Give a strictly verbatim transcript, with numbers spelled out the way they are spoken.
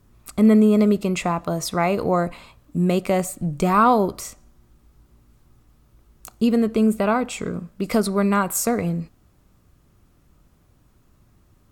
And then the enemy can trap us, right? Or make us doubt even the things that are true because we're not certain.